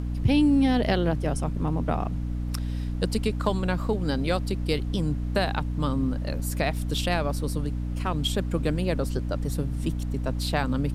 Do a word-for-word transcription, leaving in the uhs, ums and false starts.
pengar eller att göra saker man mår bra av? Jag tycker kombinationen. Jag tycker inte att man ska eftersträva så som vi kanske programmerade oss lite, att det är så viktigt att tjäna mycket